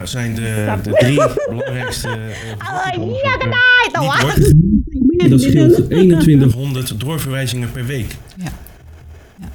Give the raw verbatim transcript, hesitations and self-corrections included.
Dat zijn de, de drie belangrijkste... Uh, dat scheelt eenentwintighonderd doorverwijzingen per week. Ja.